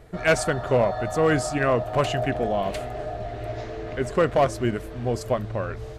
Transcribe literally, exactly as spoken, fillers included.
Esfand co-op. It's always, you know, pushing people off. It's quite possibly the most fun part.